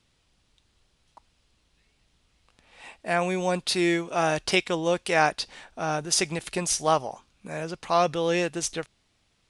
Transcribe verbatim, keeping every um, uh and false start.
And we want to uh, take a look at uh, the significance level. That is a probability that this